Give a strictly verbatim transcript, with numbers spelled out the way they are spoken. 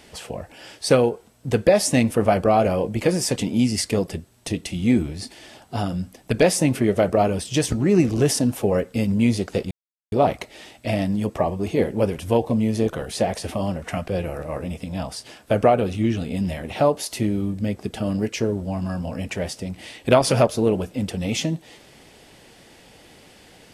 for. So the best thing for vibrato, because it's such an easy skill to, to, to use, um, the best thing for your vibrato is to just really listen for it in music that you like, and you'll probably hear it, whether it's vocal music or saxophone or trumpet or, or anything else. Vibrato is usually in there. It helps to make the tone richer, warmer, more interesting. It also helps a little with intonation.